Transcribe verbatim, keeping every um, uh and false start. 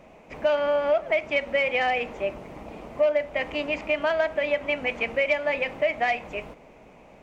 Коли чебиряйчик, коли б такі ніжки мала, то я б ними чебиряла, як той зайчик.